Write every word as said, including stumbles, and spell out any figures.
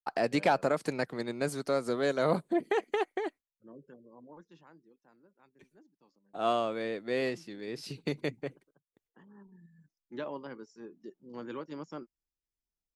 اديك آه، اعترفت انك من الناس بتوع زمان اهو. انا قلت انا ما قلتش عندي، قلت عن الناس، عند الناس بتوع زمان. اه ما- ماشي ماشي. لا والله، بس د- دلوقتي مثلا